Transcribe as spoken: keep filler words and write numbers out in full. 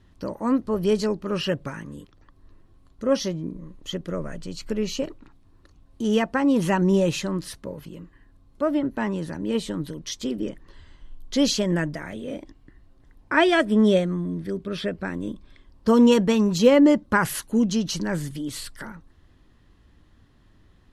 to on powiedział, proszę pani, proszę przyprowadzić Krysię i ja pani za miesiąc powiem. Powiem pani za miesiąc uczciwie, czy się nadaje, a jak nie, mówił, proszę pani, to nie będziemy paskudzić nazwiska.